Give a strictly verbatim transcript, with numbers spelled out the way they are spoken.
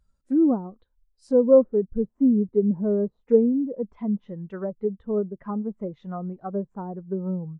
Throughout, Sir Wilfrid perceived in her a strained attention directed toward the conversation on the other side of the room.